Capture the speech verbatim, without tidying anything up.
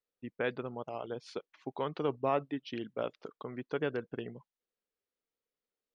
Di Pedro Morales fu contro Buddy Gilbert, con vittoria del primo.